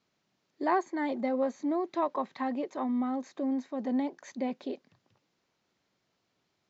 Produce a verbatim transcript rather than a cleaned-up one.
last night there was no talk of targets or milestones for the next decade